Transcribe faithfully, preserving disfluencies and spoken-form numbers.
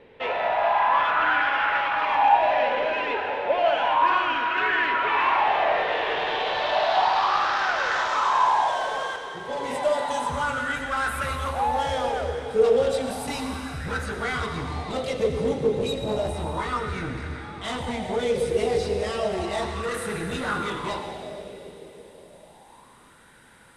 Because I want you to see what's around you. Look at the group of people that's around you. Every race, nationality, ethnicity, we out here together.